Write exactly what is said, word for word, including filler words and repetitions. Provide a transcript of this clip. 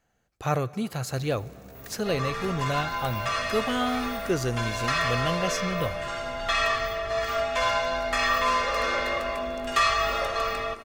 भारतनि थासारियाव सोलायनायखौ नुना आं गोबां गोजोन मिजिं मोनदांगासिनो दं।